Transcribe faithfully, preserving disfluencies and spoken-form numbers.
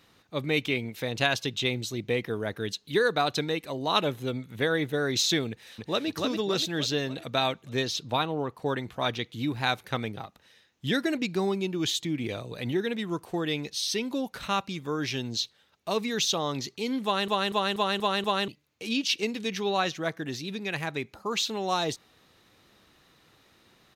of making fantastic James Lee Baker records. You're about to make a lot of them very, very soon. Let me clue let me, the listeners me, in me, about this vinyl recording project you have coming up. You're going to be going into a studio and you're going to be recording single copy versions of your songs in vinyl, vinyl, vinyl, vinyl, vinyl, vinyl. Each individualized record is even going to have a personalized